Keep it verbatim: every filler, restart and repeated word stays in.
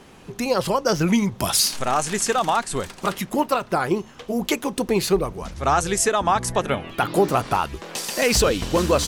tem as rodas limpas. Fras-lhe Ceramax, ué. Pra te contratar, hein? O que é que eu tô pensando agora? Fras-lhe Ceramax, patrão. Tá contratado. É isso aí. Quando as